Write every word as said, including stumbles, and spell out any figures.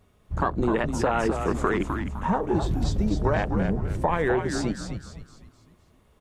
company that size for free. How does Steve Rattner fire the C E O?